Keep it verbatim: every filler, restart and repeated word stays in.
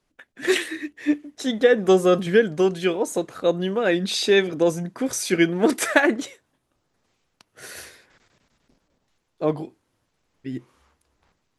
Qui gagne dans un duel d'endurance entre un humain et une chèvre dans une course sur une montagne? En gros, oui.